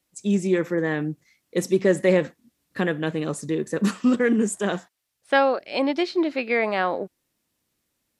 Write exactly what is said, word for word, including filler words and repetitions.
it's easier for them, it's because they have kind of nothing else to do except learn this stuff. So in addition to figuring out